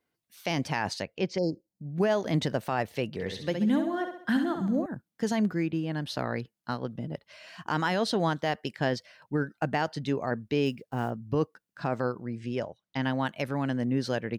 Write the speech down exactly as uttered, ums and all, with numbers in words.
fantastic. It's a well into the five figures. But you know what? I want more because I'm greedy and I'm sorry. I'll admit it. Um, I also want that because we're about to do our big uh, book cover reveal. And I want everyone in the newsletter to